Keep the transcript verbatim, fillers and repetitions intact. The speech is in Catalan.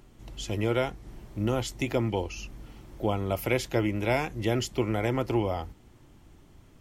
Senyora, no estic amb vós. Quan la fresca vindrà ja ens tornarem a trobar.